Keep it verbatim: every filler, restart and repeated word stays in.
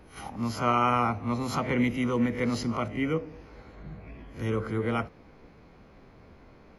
No nos ha, no nos ha permitido meternos en partido, pero creo que la